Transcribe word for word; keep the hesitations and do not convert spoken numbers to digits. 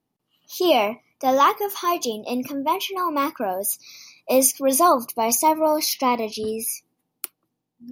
Here, the lack of hygiene in conventional macros is resolved by several strategies.